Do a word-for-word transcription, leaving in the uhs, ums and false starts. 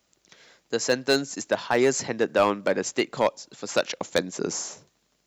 The sentence is the highest handed down by the State Courts for such offences.